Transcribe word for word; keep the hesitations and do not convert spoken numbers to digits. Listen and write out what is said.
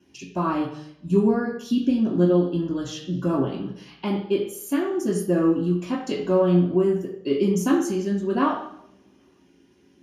by "You're keeping Little English going." And it sounds as though you kept it going with in some seasons without